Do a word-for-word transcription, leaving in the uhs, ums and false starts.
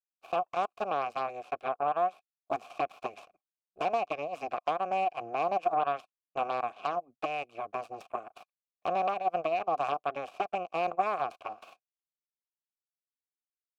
Set optimize how you submit orders with ShipStation. They make it easy to automate and manage orders no matter how big your business grows. And they might even be able to help reduce shipping and warehouse costs.